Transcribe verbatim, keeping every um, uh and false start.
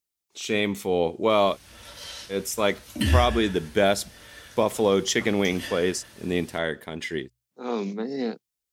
Shameful. Well, it's like probably the best buffalo chicken wing place in the entire country. Oh, man.